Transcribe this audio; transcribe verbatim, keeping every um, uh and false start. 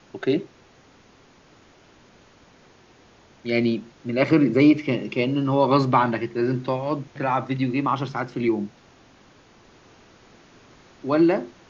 اوكي. يعني من الاخر زي كان كأن ان هو غصب عنك انت لازم تقعد تلعب فيديو جيم عشر ساعات في اليوم، ولا